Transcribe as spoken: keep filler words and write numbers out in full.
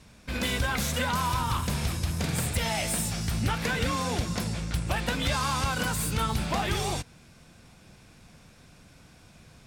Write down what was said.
Ни дождя. Здесь, на краю, в этом яростном бою